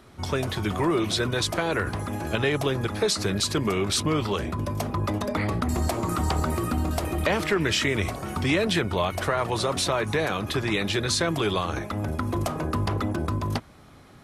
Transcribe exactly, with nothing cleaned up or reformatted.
Cling to the grooves in this pattern, enabling the pistons to move smoothly. After machining, the engine block travels upside down to the engine assembly line.